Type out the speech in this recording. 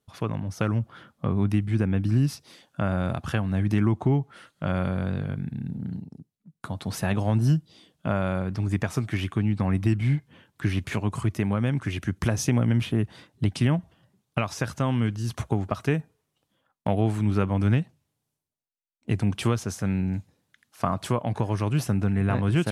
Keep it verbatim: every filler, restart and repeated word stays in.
parfois dans mon salon euh, au début d'Amabilis. Euh, après, on a eu des locaux euh, quand on s'est agrandi. Euh, donc des personnes que j'ai connues dans les débuts, que j'ai pu recruter moi-même, que j'ai pu placer moi-même chez les clients. Alors certains me disent pourquoi vous partez ? En gros, vous nous abandonnez. Et donc tu vois, ça, ça me... Enfin, tu vois, encore aujourd'hui, ça me donne les larmes ouais, aux yeux. Tu